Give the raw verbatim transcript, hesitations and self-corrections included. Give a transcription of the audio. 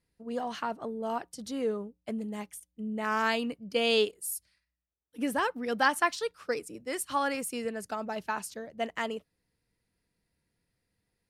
we all have a lot to do in the next nine days. Like, is that real? That's actually crazy. This holiday season has gone by faster than anything.